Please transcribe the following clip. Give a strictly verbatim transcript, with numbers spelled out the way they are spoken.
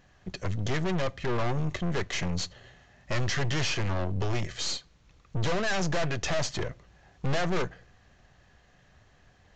of giving up your own convictions and traditional beliefs. Don't ask God to test you. Never